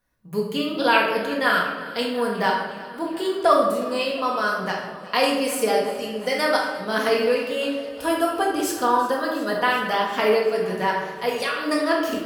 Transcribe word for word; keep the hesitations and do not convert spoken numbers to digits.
Booking clerk ꯑꯗꯨꯅ ꯑꯩꯉꯣꯟꯗ booking ꯇꯧꯗ꯭ꯔꯤꯉꯩ ꯃꯃꯥꯡꯗ ꯑꯩꯒꯤ ꯁꯦꯜ ꯇꯤꯡꯗꯅꯕ ꯃꯍꯩꯔꯣꯏꯒꯤ ꯊꯣꯏꯗꯣꯛꯄ ꯗꯤꯁꯀꯥꯎꯟꯠ ꯑꯃꯒꯤ ꯃꯇꯥꯡꯗ ꯍꯥꯏꯔꯛꯄꯗꯨꯗ ꯑꯩ ꯌꯥꯝꯅ ꯉꯛꯈꯤ ꯫